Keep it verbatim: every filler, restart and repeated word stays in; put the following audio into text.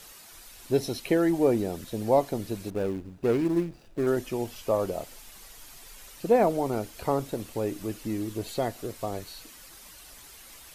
This is Kerry Williams, and welcome to today's Daily Spiritual Startup. Today I want to contemplate with you the sacrifice.